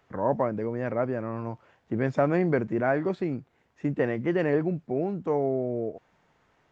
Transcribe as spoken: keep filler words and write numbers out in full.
ropa, vender comida rápida, no, no, no. Estoy pensando en invertir algo sin, sin tener que tener algún punto o,